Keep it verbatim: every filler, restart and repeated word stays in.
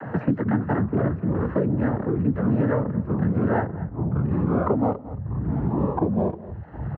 como, como